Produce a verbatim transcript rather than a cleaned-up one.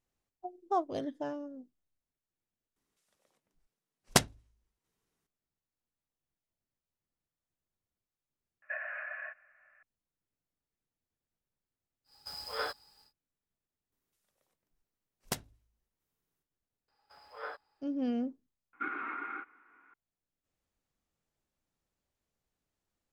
ขอบคุณค่ะอือหือ